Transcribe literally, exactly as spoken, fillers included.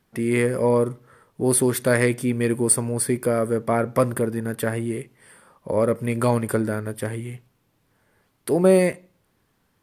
है और वो सोचता है कि मेरे को समोसे का व्यापार बंद कर देना चाहिए और अपने गांव निकल जाना चाहिए। तो मैं